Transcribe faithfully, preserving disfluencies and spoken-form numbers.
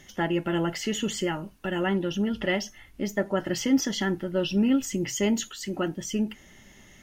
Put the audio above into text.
pressupostària per a l'acció social per a l'any dos mil tres és de quatre-cents seixanta-dos mil cinc-cents cinquanta-cinc